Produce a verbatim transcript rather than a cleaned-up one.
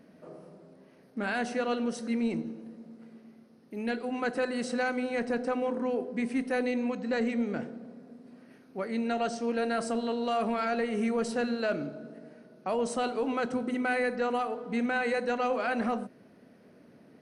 معاشر المسلمين، إن الأمة الإسلامية تمر بفتن مدلهمة، وإن رسولنا صلى الله عليه وسلم أوصى الأمة بما يدرأ, بما يدرأ عنها